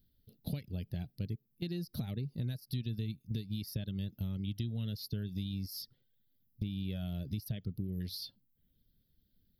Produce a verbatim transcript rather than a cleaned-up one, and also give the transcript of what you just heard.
quite like that, but it, it is cloudy, and that's due to the, the yeast sediment. Um, you do want to stir these the uh, these type of brewers